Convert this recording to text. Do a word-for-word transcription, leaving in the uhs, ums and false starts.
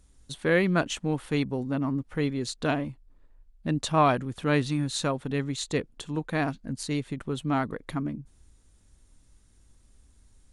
was very much more feeble than on the previous day, and tired with raising herself at every step to look out and see if it was Margaret coming.